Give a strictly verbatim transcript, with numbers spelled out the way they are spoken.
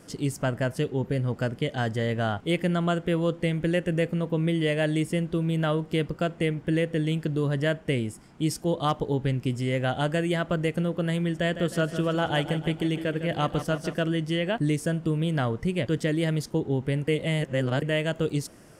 इस प्रकार से ओपन होकर के आ जाएगा। एक नंबर पे वो टेम्पलेट देखने को मिल जाएगा, listen to me now CapCut template link दो हज़ार तेईस, इसको आप ओपन कीजिएगा। अगर यहाँ पर देखने को नहीं मिलता है तो सर्च वाला आइकन पे क्लिक करके आप सर्च कर लीजिएगा लिसन टू मी नाउ, ठीक है। तो चलिए हम इसको ओपन पे जाएगा तो इस